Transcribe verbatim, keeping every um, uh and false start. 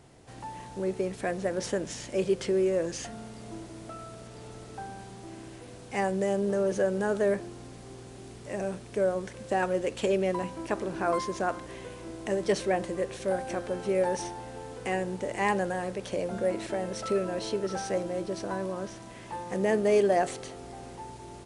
We've been friends ever since, eighty-two years. And then there was another uh, girl family that came in a couple of houses up, and they just rented it for a couple of years. And Anne and I became great friends too. Now, she was the same age as I was. And then they left,